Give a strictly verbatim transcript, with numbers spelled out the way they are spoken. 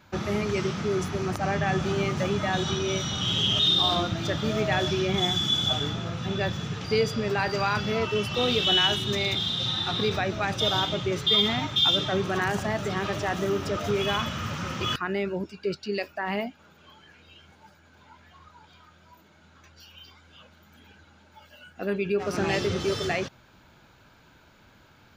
करते हैं। ये देखिए इसमें मसाला डाल दिए, दही डाल दिए और चटनी भी डाल दिए हैं। इनका टेस्ट में लाजवाब है दोस्तों। ये बनारस में अखरी बाईपास चौराहा पर बेचते हैं। अगर कभी बनारस आए तो यहाँ का चाट ज़रूर चखिएगा। ये खाने में बहुत ही टेस्टी लगता है। अगर वीडियो पसंद आए तो वीडियो को लाइक